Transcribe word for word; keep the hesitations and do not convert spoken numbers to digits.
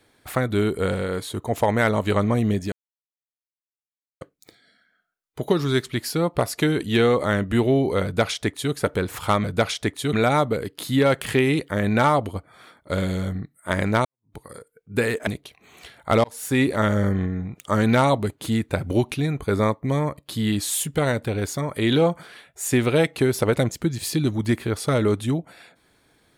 afin de euh, se conformer à l'environnement immédiat. Pourquoi je vous explique ça? Parce qu'il y a un bureau euh, d'architecture qui s'appelle Fram d'architecture Lab qui a créé un arbre, euh, un arbre dynamique. Alors, c'est un, un arbre qui est à Brooklyn présentement, qui est super intéressant. Et là, c'est vrai que ça va être un petit peu difficile de vous décrire ça à l'audio,